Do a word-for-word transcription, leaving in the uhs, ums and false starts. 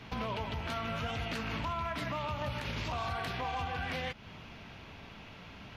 No, I'm just a party boy, party boy, yeah.